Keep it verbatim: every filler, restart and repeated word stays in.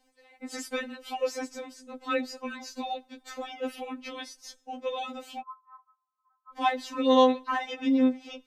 In suspended floor systems, the pipes are installed between the floor joists or below the floor. The pipes run along aluminium heat